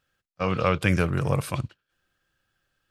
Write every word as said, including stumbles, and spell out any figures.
I would I would think that would be a lot of fun.